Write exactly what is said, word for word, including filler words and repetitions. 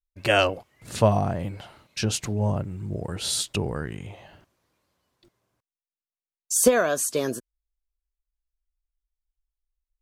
Go. Fine. Just one more story. Sarah stands